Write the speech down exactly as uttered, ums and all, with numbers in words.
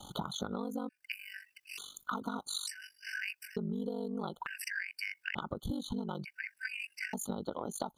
Cash journalism. I got the meeting, like, after I did my application, and I did my writing test, and I did all this stuff.